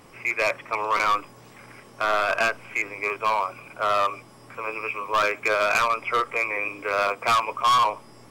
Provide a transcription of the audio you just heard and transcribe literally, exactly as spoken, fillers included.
see that to come around uh, as the season goes on. Um, some individuals like uh, Alan Turpin and uh, Kyle McConnell